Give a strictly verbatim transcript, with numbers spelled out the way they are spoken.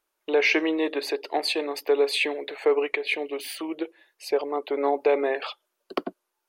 La cheminée de cette ancienne installation de fabrication de soude sert maintenant d'amer.